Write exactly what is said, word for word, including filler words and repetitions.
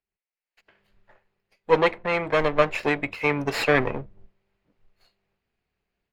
The nickname then eventually became the surname.